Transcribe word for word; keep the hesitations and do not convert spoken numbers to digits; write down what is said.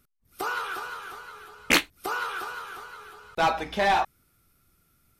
Stop the cap.